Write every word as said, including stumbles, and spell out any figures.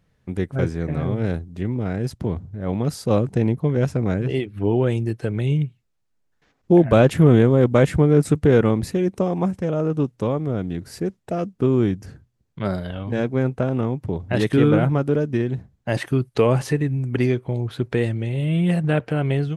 Não tem o que Mas, fazer, não. cara, É demais, pô. É uma só, não tem nem conversa mais. levou ainda também. O Cara, Batman mesmo, aí o Batman é super-homem. Se ele toma uma martelada do Thor, meu amigo, você tá doido. mano, Não ia eu aguentar, não, pô. acho Ia que quebrar a o, armadura dele. acho que o Thor, se ele briga com o Superman, ia dar pelo menos